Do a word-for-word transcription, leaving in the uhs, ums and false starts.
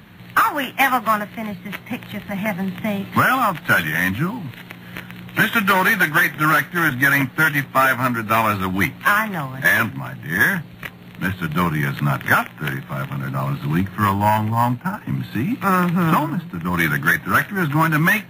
Are we ever going to finish this picture, for heaven's sake? Well, I'll tell you, Angel. Mister Doty, the great director, is getting thirty-five hundred dollars a week. I know it. And, my dear, Mister Doty has not got thirty-five hundred dollars a week for a long, long time, see? Mm-hmm. So Mister Doty, the great director, is going to make